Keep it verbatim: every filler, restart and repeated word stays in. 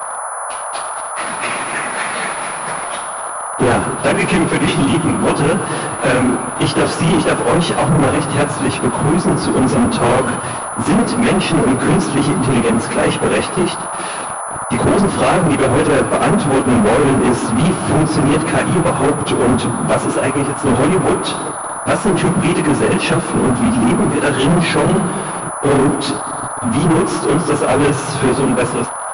Ja, danke Kim für die lieben Worte. Ähm, ich darf Sie, ich darf euch auch nochmal recht herzlich begrüßen zu unserem Talk Sind Menschen und künstliche Intelligenz gleichberechtigt? Die großen Fragen, die wir heute beantworten wollen, ist, wie funktioniert K I überhaupt und was ist eigentlich jetzt nur Hollywood? Was sind hybride Gesellschaften und wie leben wir darin schon? Und wie nutzt uns das alles für so ein besseres